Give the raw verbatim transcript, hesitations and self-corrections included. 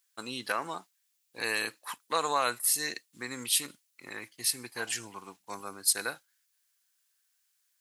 iyiydi ama e, Kurtlar Vadisi benim için e, kesin bir tercih olurdu bu konuda mesela.